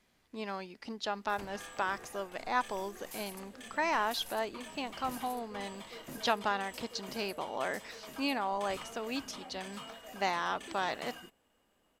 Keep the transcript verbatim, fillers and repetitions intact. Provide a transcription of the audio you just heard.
you know, you can jump on this box of apples and crash, but you can't come home and jump on our kitchen table, or, you know, like, so we teach him that, but it